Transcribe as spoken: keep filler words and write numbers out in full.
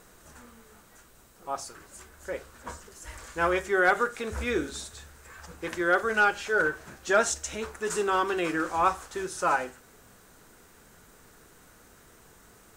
Awesome. Okay. Now, if you're ever confused, if you're ever not sure, just take the denominator off to the side.